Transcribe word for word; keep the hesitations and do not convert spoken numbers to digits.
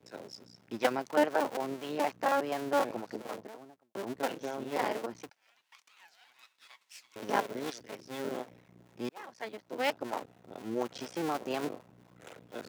Y yo me acuerdo, un día estaba viendo, como que encontré una, como un policía, algo así. Y ya, pues, y ya, o sea, yo estuve como muchísimo tiempo